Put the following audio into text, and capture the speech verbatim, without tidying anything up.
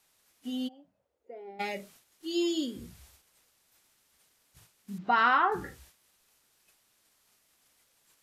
E said E. Bag